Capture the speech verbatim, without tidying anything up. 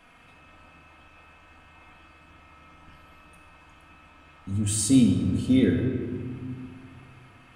You see, you hear,